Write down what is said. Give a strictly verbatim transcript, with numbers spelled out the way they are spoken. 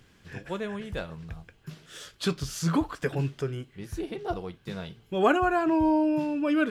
どこでもいいだろうな。ちょっとすごくて本当に別に変なとこ行ってない、まあ、我々あのーまあ、いわゆ